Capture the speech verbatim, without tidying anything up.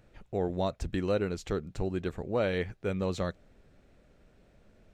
or want to be led in a certain totally different way, then those aren't